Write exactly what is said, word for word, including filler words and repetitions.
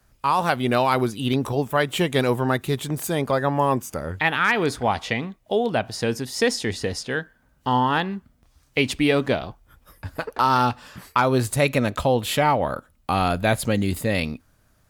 I'll have you know, I was eating cold fried chicken over my kitchen sink like a monster. And I was watching old episodes of Sister Sister on H B O Go. uh, I was taking a cold shower. Uh, that's my new thing.